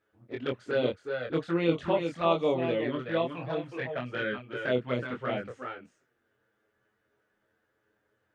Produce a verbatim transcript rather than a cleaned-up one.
It looks uh, looks, uh, looks a real tough slog over there. You must be awful homesick on the, the southwest of France.